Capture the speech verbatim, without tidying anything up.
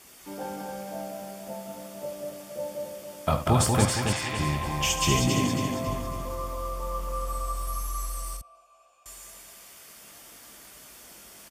Апостольское чтение.